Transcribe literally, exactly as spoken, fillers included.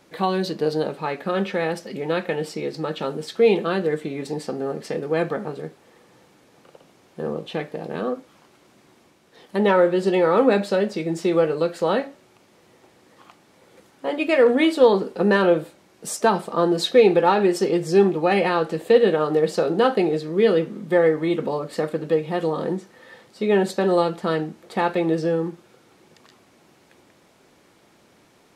colors, it doesn't have high contrast. You're not going to see as much on the screen either if you're using something like, say, the web browser. And we'll check that out. And now we're visiting our own website so you can see what it looks like. And you get a reasonable amount of stuff on the screen, but obviously it's zoomed way out to fit it on there, so nothing is really very readable except for the big headlines. So you're going to spend a lot of time tapping to zoom.